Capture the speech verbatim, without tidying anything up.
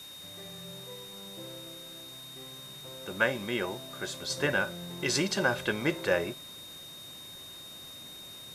The main meal, Christmas dinner, is eaten after midday